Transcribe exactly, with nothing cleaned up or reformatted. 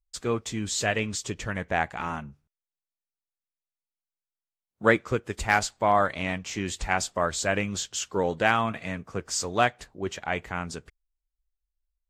Let's go to Settings to turn it back on. Right-click the taskbar and choose Taskbar Settings. Scroll down and click Select which icons appear.